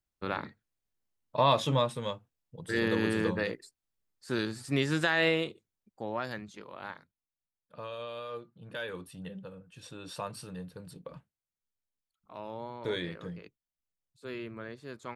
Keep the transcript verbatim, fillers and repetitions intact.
对啦，哦，是吗？是吗？我之前都不知道。对对对，是你是在国外很久啊？呃，应该有几年了，就是三四年这样子吧。哦，OK 对对。OK，所以马来西亚的状